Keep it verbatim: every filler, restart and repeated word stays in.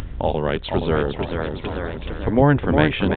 All rights reserved. For more information,